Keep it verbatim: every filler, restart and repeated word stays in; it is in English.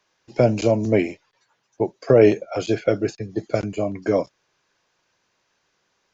Depends on me, but pray as if everything depends on God.